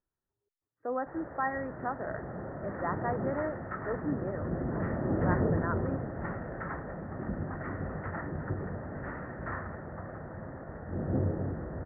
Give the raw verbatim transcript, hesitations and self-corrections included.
So let's inspire each other. If that guy did it, so can you. Last but not least,